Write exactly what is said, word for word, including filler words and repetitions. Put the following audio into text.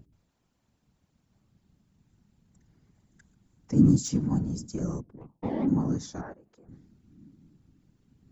ты ничего не сделал плохого малышарики